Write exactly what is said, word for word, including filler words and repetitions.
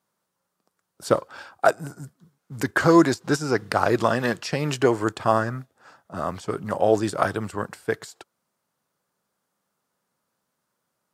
So uh, the code is, this is a guideline, and it changed over time. Um, so, you know, all these items weren't fixed